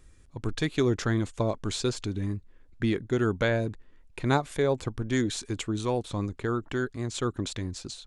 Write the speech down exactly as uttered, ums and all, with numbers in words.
A particular train of thought persisted in, be it good or bad, cannot fail to produce its results on the character and circumstances.